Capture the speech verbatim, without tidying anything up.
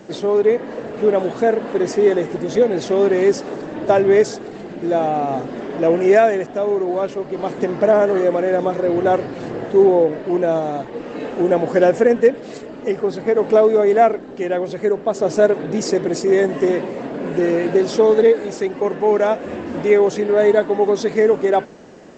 Sodre, que una mujer preside la institución. El Sodre es tal vez la, la unidad del Estado uruguayo que más temprano y de manera más regular tuvo una, una mujer al frente. El consejero Claudio Aguilar, que era consejero, pasa a ser vicepresidente de, del Sodre, y se incorpora Diego Silveira como consejero, que era